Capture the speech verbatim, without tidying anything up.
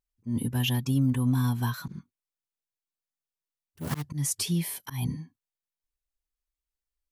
über Jardim Domar wachen. Du atmest tief ein